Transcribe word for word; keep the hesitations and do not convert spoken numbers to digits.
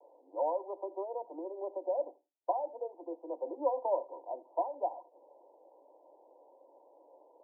Your refrigerator communing with the dead? Buy today's edition of the New York Oracle and find out.